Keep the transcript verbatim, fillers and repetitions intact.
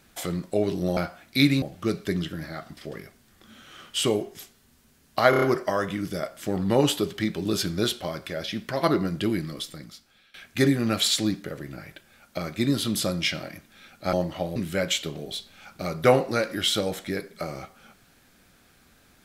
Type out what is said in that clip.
and over the long eating good things are going to happen for you. So I would argue that for most of the people listening to this podcast, you've probably been doing those things. Getting enough sleep every night, uh, getting some sunshine, uh, long haul, vegetables. Uh, don't let yourself get uh,